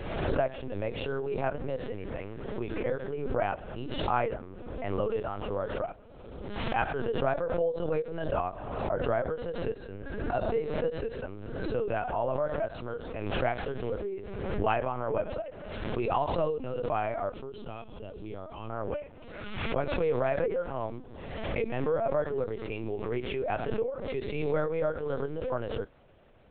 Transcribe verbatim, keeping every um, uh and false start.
section to make sure we haven't missed anything, we carefully wrap each item and load it onto our truck. After the driver pulls away from the dock, our driver's assistant updates the system so that all of our customers can track their deliveries live on our website. We also notify our first stop that we are on our way. Once we arrive at your home, a member of our delivery team will greet you at the door to see where we are delivering the furniture.